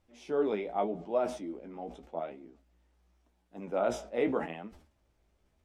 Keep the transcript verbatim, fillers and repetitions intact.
Surely I will bless you and multiply you. And thus Abraham,